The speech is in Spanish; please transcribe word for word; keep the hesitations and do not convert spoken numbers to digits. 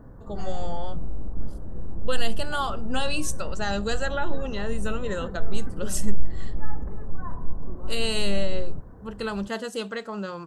como, bueno, es que no, no he visto, o sea, voy a hacer las uñas y solo miré dos capítulos. Eh, porque la muchacha siempre cuando